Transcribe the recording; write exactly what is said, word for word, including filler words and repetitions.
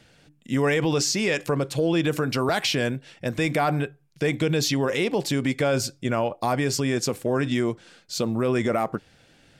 you were able to see it from a totally different direction. And thank God, thank goodness you were able to, because, you know, obviously it's afforded you some really good opportunities.